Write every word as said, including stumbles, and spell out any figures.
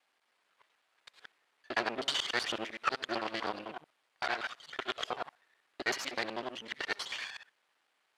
La modification du code de l'environnement à l'article trois, laisse l'événement dubitatif.